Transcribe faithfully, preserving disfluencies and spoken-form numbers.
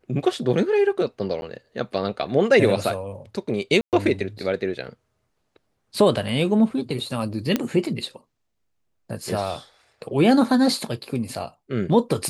昔どれぐらい楽だったんだろうね。やっぱなんか問題いや、だ量はさ、からさ、特に英語が増えてるってうん。言われてるじゃん。そうだね。英語も増えてるしな、全部増えてるでしょ。だっていや、さ、親の話とか聞くにさ、うん。もっとず